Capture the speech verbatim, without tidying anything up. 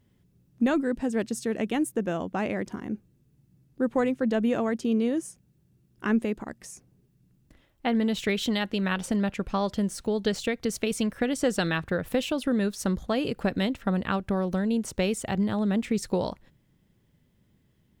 No group has registered against the bill by airtime. Reporting for W O R T News, I'm Faye Parks. Administration at the Madison Metropolitan School District is facing criticism after officials removed some play equipment from an outdoor learning space at an elementary school.